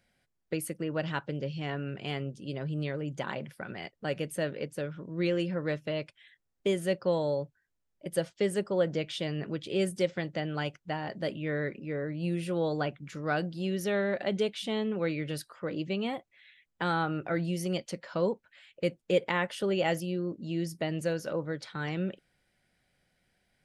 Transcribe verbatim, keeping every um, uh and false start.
basically what happened to him. And, you know, he nearly died from it. Like it's a, it's a really horrific physical, it's a physical addiction, which is different than like that, that your, your usual like drug user addiction where you're just craving it, um, or using it to cope. It, it actually, as you use benzos over time,